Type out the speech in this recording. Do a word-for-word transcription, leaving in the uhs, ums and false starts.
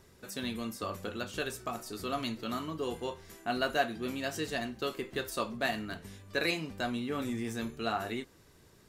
di console per lasciare spazio solamente un anno dopo all'Atari duemilaseicento, che piazzò ben trenta milioni di esemplari.